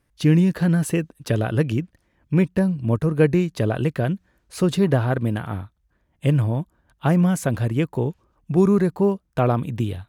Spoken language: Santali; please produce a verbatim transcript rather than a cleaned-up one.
ᱪᱤᱲᱤᱭᱟᱹᱠᱷᱟᱱᱟ ᱥᱮᱫ ᱪᱟᱞᱟᱜ ᱞᱟᱹᱜᱤᱫ ᱢᱤᱫᱴᱟᱝ ᱢᱚᱴᱚᱨᱜᱟᱹᱰᱤ ᱪᱟᱞᱟᱜ ᱞᱮᱠᱟᱱ ᱥᱚᱡᱷᱮ ᱰᱟᱦᱟᱨ ᱢᱮᱱᱟᱜᱼᱟ, ᱮᱱᱦᱚᱸ ᱟᱭᱢᱟ ᱥᱟᱸᱜᱷᱟᱨᱤᱭᱟᱹ ᱠᱚ ᱵᱩᱨᱩ ᱨᱮᱠᱚ ᱛᱟᱲᱟᱢ ᱤᱫᱤᱭᱟ ᱾